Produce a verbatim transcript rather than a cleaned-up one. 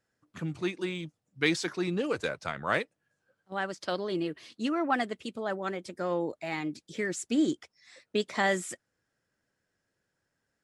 completely, basically new at that time, right? Oh, I was totally new. You were one of the people I wanted to go and hear speak because